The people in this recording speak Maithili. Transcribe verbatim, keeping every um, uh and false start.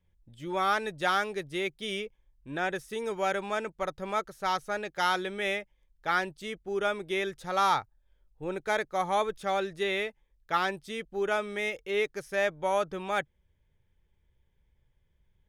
जुआनजाङग जे कि नरसिंहवर्मन प्रथमक शासनकालमे काञ्चीपुरम गेल छलाह, हुनकर कहब छल जे काञ्चीपुरममे एक सए बौद्ध मठ।